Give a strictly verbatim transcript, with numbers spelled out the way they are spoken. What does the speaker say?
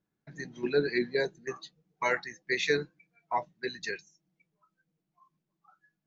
In rural areas with participation of villagers.